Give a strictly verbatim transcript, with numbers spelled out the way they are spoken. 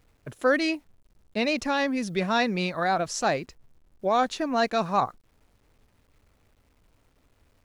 But Ferdy, anytime he's behind me or out of sight, watch him like a hawk.